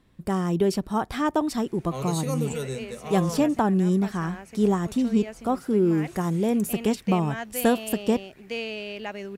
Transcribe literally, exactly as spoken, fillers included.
กายโดยเฉพาะถ้าต้องใช้อุปกรณ์เนี่ยอย่างเช่นตอนนี้นะคะกีฬาที่ฮิตก็คือการเล่นสเก็ตบอร์ดเซิร์ฟสเก็ต